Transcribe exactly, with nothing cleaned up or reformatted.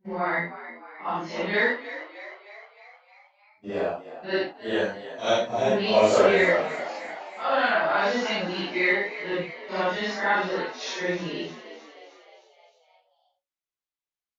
more on Tinder, Yeah. the Yeah. I the I meat oh, sorry to here. interrupt. Oh no, no, I was just saying the meat here. The Dungeness crab is like stringy.